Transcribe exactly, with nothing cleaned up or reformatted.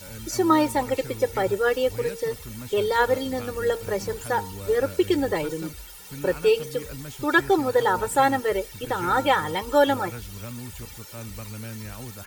ആവശ്യമായി സംഘടിപ്പിച്ച പരിപാടിയെക്കുറിച്ച് എല്ലാവരിൽ നിന്നുമുള്ള പ്രശംസ വെറുപ്പിക്കുന്നതായിരുന്നു. പ്രത്യേകിച്ചും തുടക്കം മുതൽ അവസാനം വരെ ഇതാകെ അലങ്കോലമായി.